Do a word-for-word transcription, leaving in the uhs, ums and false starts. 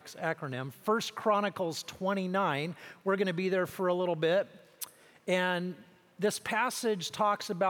acronym, First Chronicles twenty-nine. We're going to be there for a little bit. And this passage talks about